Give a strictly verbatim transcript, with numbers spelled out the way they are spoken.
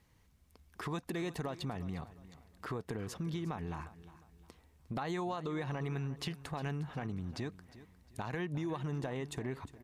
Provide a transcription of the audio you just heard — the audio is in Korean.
그것들에게 들어하지 말며 그것들을 섬기지 말라. 나 여호와 너의 하나님은 질투하는 하나님인즉 나를 미워하는 자의 죄를 갚고